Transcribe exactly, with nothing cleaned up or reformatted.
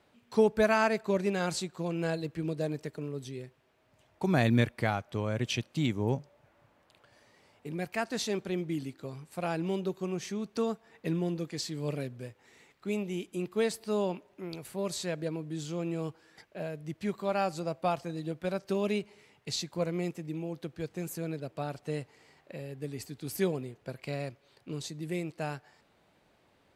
cooperare e coordinarsi con le più moderne tecnologie. Com'è il mercato? È ricettivo? Il mercato è sempre in bilico fra il mondo conosciuto e il mondo che si vorrebbe. Quindi in questo mh, forse abbiamo bisogno eh, di più coraggio da parte degli operatori e sicuramente di molto più attenzione da parte eh, delle istituzioni, perché non si diventa